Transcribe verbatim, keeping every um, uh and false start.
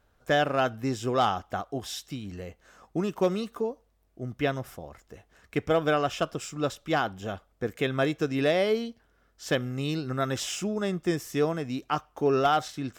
terra desolata, ostile, unico amico un pianoforte, che però verrà lasciato sulla spiaggia, perché il marito di lei, Sam Neill, non ha nessuna intenzione di accollarsi il